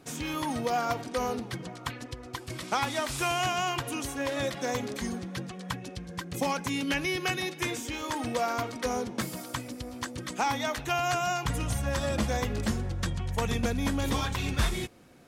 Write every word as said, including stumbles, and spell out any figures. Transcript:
You have done. I have come to say thank you for the many, many things you have done. I have come to say thank you for the many, many, for the many